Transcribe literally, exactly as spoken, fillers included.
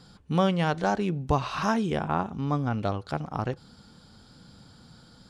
menyadari bahaya mengandalkan arep